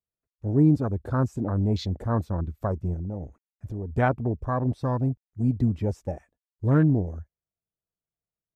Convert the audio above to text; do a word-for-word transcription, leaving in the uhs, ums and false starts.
Marines are the constant our nation counts on to fight the unknown, and through adaptable problem solving, we do just that. Learn more